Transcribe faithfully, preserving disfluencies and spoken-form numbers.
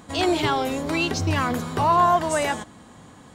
Inhale and reach the arms all the way up.